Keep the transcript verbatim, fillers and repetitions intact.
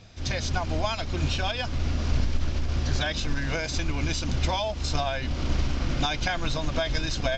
Test number one I couldn't show you. It's actually reversed into a Nissan Patrol, so no cameras on the back of this wagon.